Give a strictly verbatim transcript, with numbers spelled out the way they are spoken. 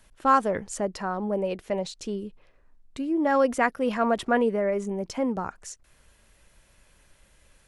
"Father," said Tom when they had finished tea, "do you know exactly how much money there is in the tin box?"